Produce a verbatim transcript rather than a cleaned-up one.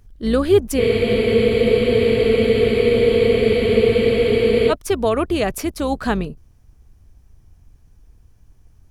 লোহিত যে সবচেয়ে বড়টি আছে চৌখামে।